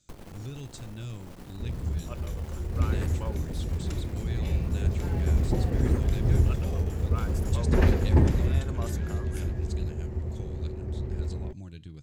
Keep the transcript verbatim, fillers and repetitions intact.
little to no liquid natural resources, oil, natural gas. It's very low. They've got coal, but just about everything. It's going to have coal in it. It has a lot more to do with